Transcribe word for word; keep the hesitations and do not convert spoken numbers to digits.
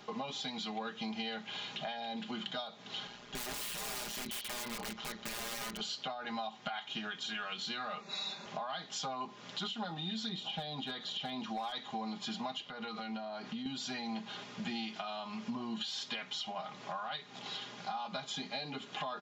but most things are working here, and we've got each time that we click the arrow to start him off back here at zero, zero. Alright, so just remember, use these change X, change Y coordinates is much better than uh, using the um, move steps one. Alright, uh, that's the end of part